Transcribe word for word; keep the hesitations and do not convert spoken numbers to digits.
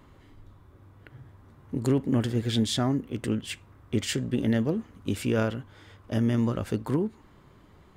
Group notification sound, it will it should be enabled if you are a member of a group.